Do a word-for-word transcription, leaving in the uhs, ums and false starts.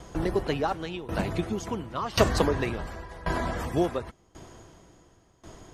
करने को तैयार नहीं होता है क्योंकि उसको ना शब्द समझ नहीं आता। वो